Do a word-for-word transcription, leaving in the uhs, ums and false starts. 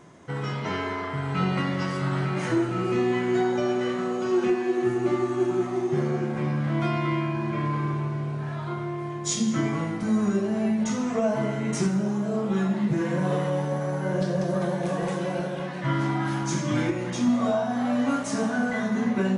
จะเปลี่ยนทุกอย่างว่าเธอนั้นเป็น